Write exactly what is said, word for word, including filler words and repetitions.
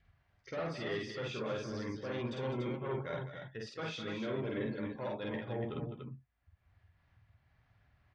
Cloutier specializes in playing tournament poker, especially no limit and pot limit hold'em.